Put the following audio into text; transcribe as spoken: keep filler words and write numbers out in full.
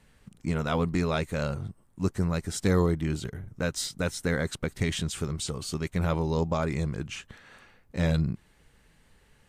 you know, that would be like a looking like a steroid user. That's that's their expectations for themselves, so they can have a low body image. And